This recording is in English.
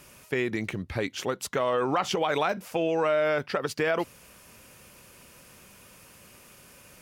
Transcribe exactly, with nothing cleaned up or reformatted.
fair dinkum peach. Let's go rush away, lad, for uh, Travis Dowdle.